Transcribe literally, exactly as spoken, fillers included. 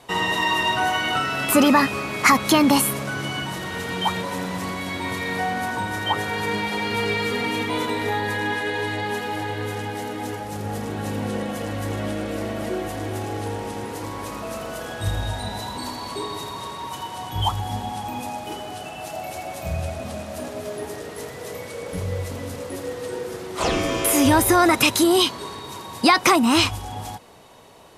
釣り場発見です。強そうな敵、厄介ね。